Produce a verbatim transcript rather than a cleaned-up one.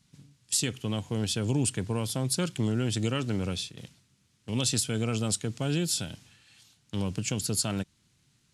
все, кто находимся в Русской Православной Церкви, мы являемся гражданами России. У нас есть своя гражданская позиция, вот, причем в социальной